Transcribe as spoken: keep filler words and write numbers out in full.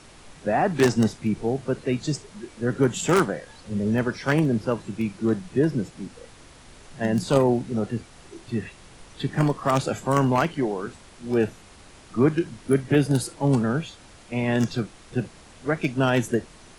bad business people, but they just, they're good surveyors, and they never train themselves to be good business people. And so, you know, to, to, to come across a firm like yours with good, good business owners, and to, to recognize that